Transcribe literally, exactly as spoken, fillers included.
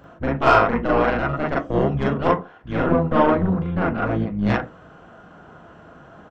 เป็นป่าเป็นดอยนะมันก็จะโค้งเยอะเนาะเดี๋ยวลงดอยนู่นนี่นั่นอะไรอย่างเงี้ย